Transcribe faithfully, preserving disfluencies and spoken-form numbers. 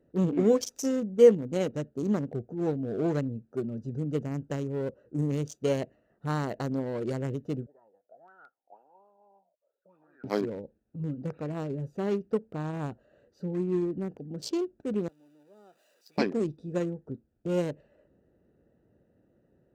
うん、王室でもね、だって今の国王もオーガニックの自分で団体を運営して、はい、あの、やられてるぐらいだから、ではい。すよ。うん、だから野菜とか、そういうなんかもうシンプルなものはすはい。ごく生きが良くって、